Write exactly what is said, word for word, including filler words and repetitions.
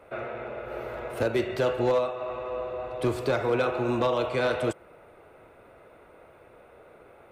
فبالتقوى تفتح لكم بركات